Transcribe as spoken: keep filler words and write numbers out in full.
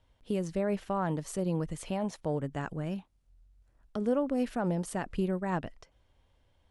He is very fond of sitting with his hands folded that way. A little way from him sat Peter Rabbit.